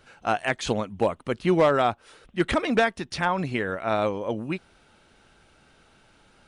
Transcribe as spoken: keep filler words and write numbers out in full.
uh, excellent book. But you are uh, you're coming back to town here uh, a week.